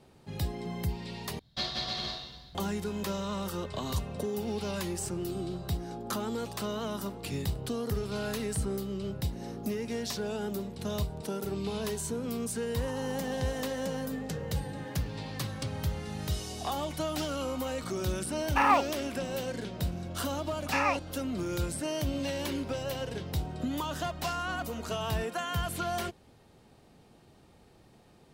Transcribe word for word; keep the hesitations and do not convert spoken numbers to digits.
Айдымдағы аққудайсың, қанат қағып кеп тұрғайсың, неге жаным таптырмайсың сен? Алтыным ай көзің мөлдір, хабар күттім өзіңнен бір, махаббатым қайдасың?